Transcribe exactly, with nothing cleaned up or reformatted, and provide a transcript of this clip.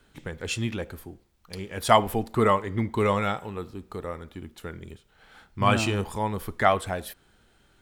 bent, als je niet lekker voelt. En het zou bijvoorbeeld corona, ik noem corona, omdat corona natuurlijk trending is. Maar als je gewoon een verkoudheid